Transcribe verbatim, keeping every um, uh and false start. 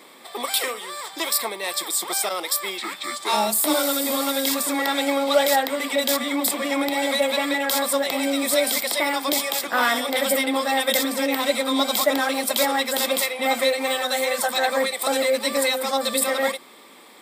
I'ma kill you. Lyrics coming at you with supersonic speed. Uh, someone loving you, loving you, with someone loving you, what I got, really get it dirty, you superhuman, you better get me around, so that anything you say is ricocheting off of me, and I'm never standing more than ever demonstrating how to give a motherfucking audience a feeling like it's levitating, never fading, and I know the haters are forever waiting for the day that they can say I fell off the beast already.